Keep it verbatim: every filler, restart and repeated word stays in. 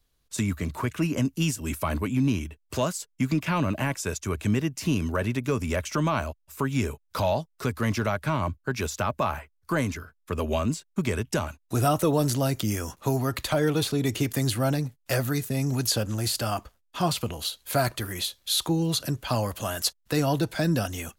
so you can quickly and easily find what you need. Plus, you can count on access to a committed team ready to go the extra mile for you. Call, click Grainger dot com, or just stop by. Grainger, for the ones who get it done. Without the ones like you, who work tirelessly to keep things running, everything would suddenly stop. Hospitals, factories, schools, and power plants, they all depend on you.